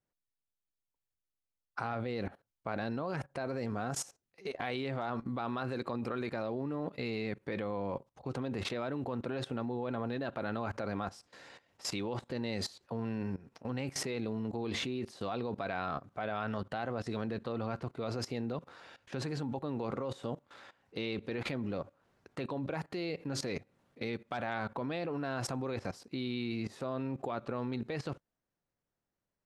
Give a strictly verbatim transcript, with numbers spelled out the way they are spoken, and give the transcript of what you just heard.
A ver, para no gastar de más, eh, ahí es- va, va más del control de cada uno, eh, pero justamente llevar un control es una muy buena manera para no gastar de más. Si vos tenés un, un Excel, un Google Sheets o algo para, para anotar básicamente todos los gastos que vas haciendo, yo sé que es un poco engorroso, eh, pero ejemplo, te compraste, no sé, eh, para comer unas hamburguesas y son cuatro mil pesos